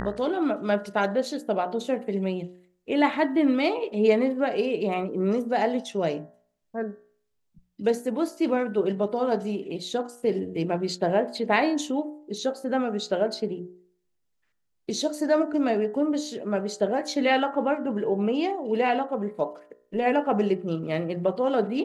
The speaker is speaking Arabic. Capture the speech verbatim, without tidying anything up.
بطالة ما ما بتتعداش ال سبعتاشر في المية إلى حد ما. هي نسبة إيه يعني، النسبة قلت شوية. حلو. بس بصي برضو البطالة دي، الشخص اللي ما بيشتغلش، تعالي نشوف الشخص ده ما بيشتغلش ليه. الشخص ده ممكن ما بيكون بش... ما بيشتغلش، ليه علاقة برضو بالأمية وليه علاقة بالفقر، ليه علاقة بالاتنين. يعني البطالة دي